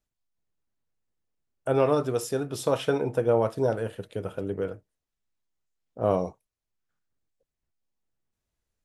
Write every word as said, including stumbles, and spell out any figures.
انا راضي، بس يا ريت بسرعه عشان انت جوعتني على الاخر كده، خلي بالك. اه.